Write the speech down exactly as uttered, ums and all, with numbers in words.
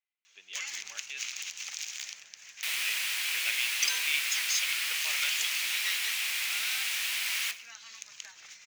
in the equity market. Because I mean, the only some of the fundamental.